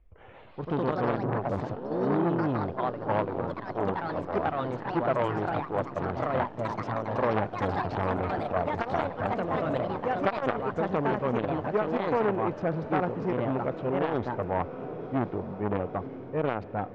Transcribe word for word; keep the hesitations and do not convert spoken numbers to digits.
Musta tuntuu, että on ihan tässä Kitaroinnista tuottamista, projekteista, soundeista, kaikista. Tämmöinen toiminta. Ja sitten toinen itse asiassa tää lähti siitä, kun mun katsoi loistavaa YouTube-videota eräästä